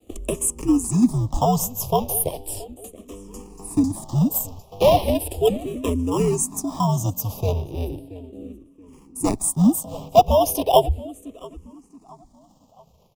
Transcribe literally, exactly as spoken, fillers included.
exklusiven Posts vom Set. Fünftens, er hilft Hunden, ihr neues Zuhause zu finden. Sechstens, er postet auf